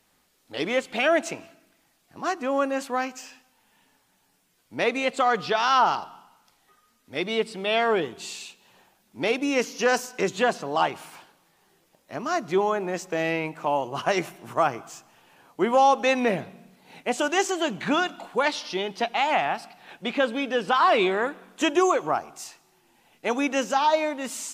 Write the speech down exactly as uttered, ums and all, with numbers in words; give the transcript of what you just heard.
Maybe it's parenting. Am I doing this right? Maybe it's our job. Maybe it's marriage. Maybe it's just, it's just life. Am I doing this thing called life right? We've all been there. And so this is a good question to ask because we desire to do it right. And we desire to,